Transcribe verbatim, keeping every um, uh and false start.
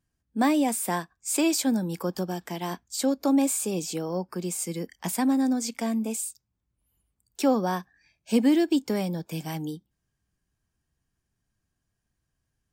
毎朝聖書の御言葉からショートメッセージをお送りする朝マナの時間です。今日はヘブル人への手紙